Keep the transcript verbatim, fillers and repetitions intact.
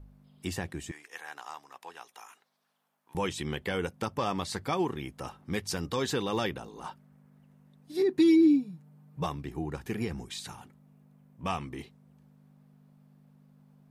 Isä kysyi eräänä aamuna pojaltaan. Voisimme käydä tapaamassa kauriita metsän toisella laidalla. Jipii! Bambi huudahti riemuissaan. Bambi,